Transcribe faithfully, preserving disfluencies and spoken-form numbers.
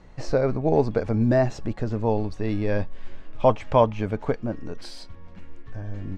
So the wall's a bit of a mess because of all of the uh, hodgepodge of equipment that's um,